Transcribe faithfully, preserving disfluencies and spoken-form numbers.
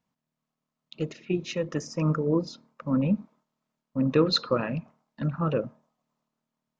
It featured the singles "Pony", "When Doves Cry", and "Holler".